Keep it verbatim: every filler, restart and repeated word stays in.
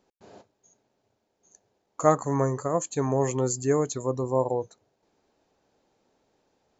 как в майнкрафте можно сделать водоворот